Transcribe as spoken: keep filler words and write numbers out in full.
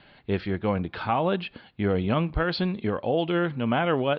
If you're going to college, you're a young person, you're older, no matter what,